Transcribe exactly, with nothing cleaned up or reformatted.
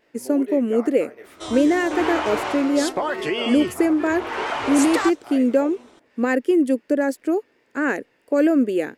ᱫᱤᱥᱚᱢ ᱠᱚ ᱢᱩᱫᱽᱨᱮ ᱢᱮᱱᱟᱜ ᱟᱠᱟᱫᱟ ᱚᱥᱴᱨᱮᱞᱤᱭᱟ, ᱞᱩᱠᱥᱮᱢᱵᱟᱨᱜ, ᱤᱭᱩᱱᱟᱭᱴᱮᱰ ᱠᱤᱝᱰᱚᱢ, ᱢᱟᱨᱠᱤᱱ ᱡᱩᱠᱛᱚᱨᱟᱥᱴᱨᱚ ᱟᱨ ᱠᱚᱞᱚᱢᱵᱤᱭᱟ।